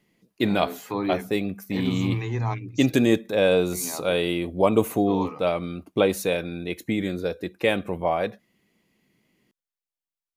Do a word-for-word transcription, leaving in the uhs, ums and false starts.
enough. Uh, I think the internet as a wonderful um, place and experience that it can provide